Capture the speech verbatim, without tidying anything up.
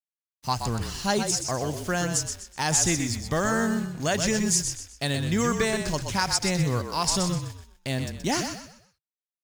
Hawthorne Heights, our old friends, As Sadie's Burn, Legends, and a newer band called Capstan who are awesome. And yeah,